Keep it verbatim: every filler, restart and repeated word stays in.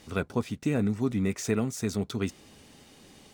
devrait profiter à nouveau d'une excellente saison touristique.